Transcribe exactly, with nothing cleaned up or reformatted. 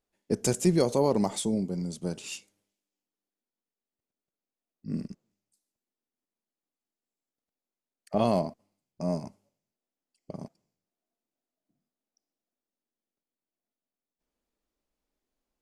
الترتيب يعتبر محسوم بالنسبة لي. مم. اه اه اه.